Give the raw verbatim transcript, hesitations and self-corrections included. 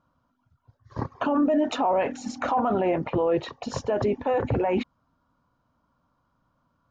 Combinatorics is commonly employed to study percolation